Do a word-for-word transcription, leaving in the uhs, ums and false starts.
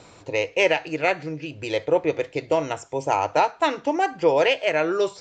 era irraggiungibile proprio perché donna sposata, tanto maggiore era lo